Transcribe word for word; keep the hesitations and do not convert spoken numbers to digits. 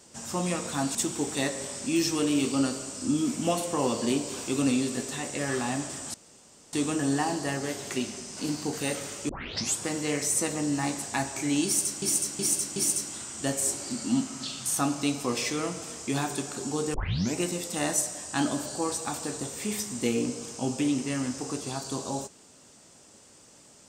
From your can to Phuket, usually you're gonna, most probably, you're gonna use the Thai airline. So you're gonna land directly in Phuket. You spend there seven nights at least. East, east, east. That's something for sure. You have to go there, negative test, and of course, after the fifth day of being there in Phuket, you have to